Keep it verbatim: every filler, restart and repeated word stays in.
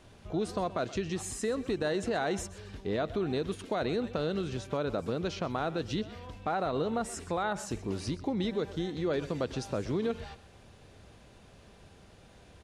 Custam a partir de cento e dez reais. É a turnê dos quarenta anos de história da banda, chamada de Paralamas Clássicos. E comigo aqui, e o Ayrton Batista Júnior.